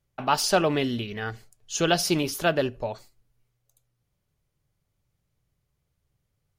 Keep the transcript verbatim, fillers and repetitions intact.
La Bassa Lomellina, solo a sinistra del Po.